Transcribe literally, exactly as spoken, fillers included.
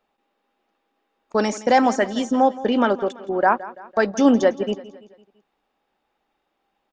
Con estremo sadismo prima lo tortura, poi giunge addirittura